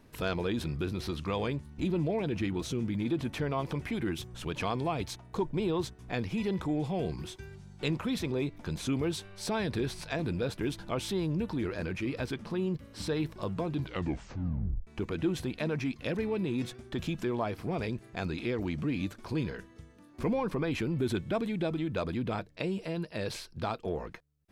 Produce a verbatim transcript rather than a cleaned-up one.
Families and businesses growing, even more energy will soon be needed to turn on computers, switch on lights, cook meals, and heat and cool homes. Increasingly, consumers, scientists, and investors are seeing nuclear energy as a clean, safe, abundant, and affordable to produce the energy everyone needs to keep their life running and the air we breathe cleaner. For more information, visit w w w dot a n s dot org.